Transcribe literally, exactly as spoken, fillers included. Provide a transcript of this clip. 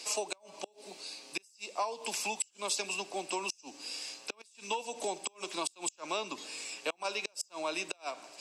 afogar um pouco desse alto fluxo que nós temos no contorno sul. Então, esse novo contorno que nós estamos chamando é uma ligação ali da